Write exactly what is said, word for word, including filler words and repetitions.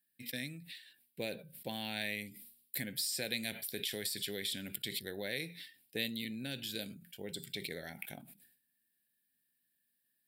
anything, but by kind of setting up the choice situation in a particular way, then you nudge them towards a particular outcome.